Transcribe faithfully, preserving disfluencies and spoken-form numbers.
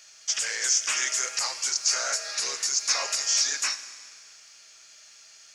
Ass nigga, I'm just tired of this talking shit.